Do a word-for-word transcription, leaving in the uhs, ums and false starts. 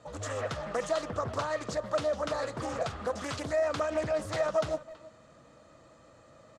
Bajali papali chapane wanali kula. Kapikile amano yonse abamu.